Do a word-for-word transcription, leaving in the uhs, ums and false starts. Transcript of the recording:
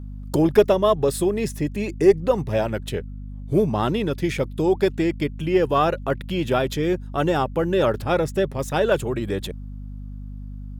કોલકાતામાં બસોની સ્થિતિ એકદમ ભયાનક છે! હું માની નથી શકતો કે તે કેટલીય વાર અટકી જાય છે અને આપણને અડધા રસ્તે ફસાયેલા છોડી દે છે.